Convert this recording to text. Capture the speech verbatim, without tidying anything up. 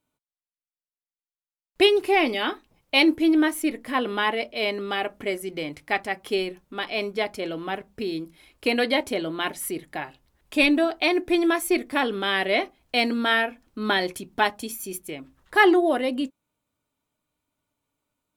Piny Kenya en piny ma sirkal mare en mar president kata ker ma en jatelo mar piny kendo jatelo mar sirkal. Kendo en piny ma sirkal mare en mar multi-party system. Kaluwore gi